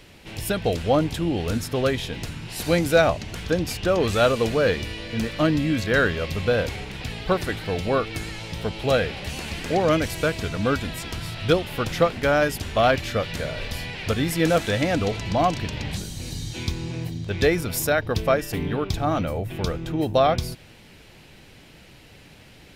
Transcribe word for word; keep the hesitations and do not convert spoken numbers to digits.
Simple one-tool installation. Swings out, then stows out of the way in the unused area of the bed. Perfect for work, for play, or unexpected emergencies. Built for truck guys by truck guys. But easy enough to handle, Mom could use it. The days of sacrificing your tonneau for a toolbox